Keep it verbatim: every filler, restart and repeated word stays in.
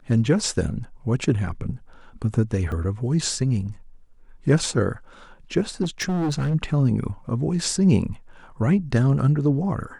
And just then, what should happen but that they heard a voice singing. Yes, sir, just as true as I'm telling you, a voice singing, right down under the water.